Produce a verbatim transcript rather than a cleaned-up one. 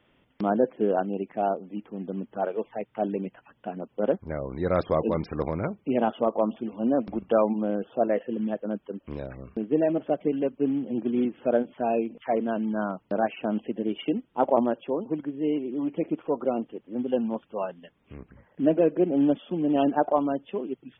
ማለት አሜሪካ ቪቶ እንደምታረጋው ሳይታለም የተፈታ ነበር ነው የራሱ አቋም ስለሆነ የራሱ አቋም ስለሆነ ጉዳዩም እሷ ላይ ስለሚያጠነጥን እዚህ ላይ መርሳት የለብን እንግሊዝ ፈረንሳይ ቻይናና ራሽያን ፌዴሬሽን አቋማቸውን ሁሉ ጊዜ we take it for granted ዝም ብለን እንወስደዋለን ነገር ግን እነሱ ምን ያን አቋማቸው